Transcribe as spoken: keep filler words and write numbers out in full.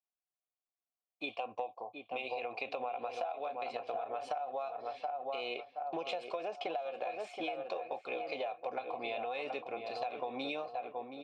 Y tampoco. y tampoco me dijeron que tomara más agua, empecé a tomar más agua, más agua eh, muchas cosas que la verdad siento o creo que ya por la comida no es, de pronto es algo mío, algo mío